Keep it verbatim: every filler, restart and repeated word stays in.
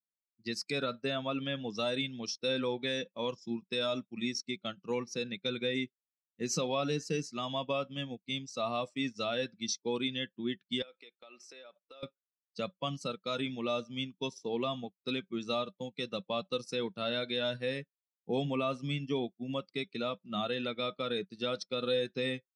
जिसके रद्द-ए-अमल में मुज़ाहिरीन मुश्तइल हो गए और सूरत-ए-हाल पुलिस की कंट्रोल से निकल गई। इस हवाले से इस्लामाबाद में मुकीम सहाफ़ी ज़ाहिद गिशकोरी ने ट्वीट किया कि कल से अब तक छप्पन सरकारी मुलाजमीन को सोलह मुख्तलिफ वजारतों के दफातर से उठाया गया है। वो मुलाजमीन जो हुकूमत के खिलाफ नारे लगाकर एहतजाज कर रहे थे